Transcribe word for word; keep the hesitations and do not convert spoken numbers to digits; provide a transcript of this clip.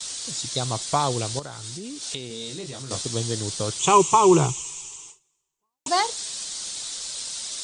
si chiama Paola Morandi e le diamo il nostro benvenuto. Ciao Paola!